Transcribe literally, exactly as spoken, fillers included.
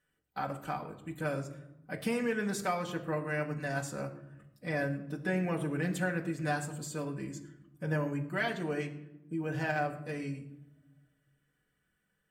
out of college, because I came in in the scholarship program with NASA, and the thing was we would intern at these NASA facilities, and then when we graduate, we would have a